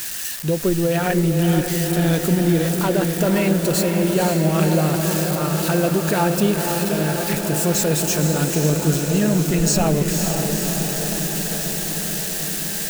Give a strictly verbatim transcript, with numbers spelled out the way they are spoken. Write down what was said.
Dopo i due anni di eh, come dire, adattamento, se vogliamo, alla, a, alla Ducati, eh, ecco, forse adesso ci andrà anche qualcosina. Io non pensavo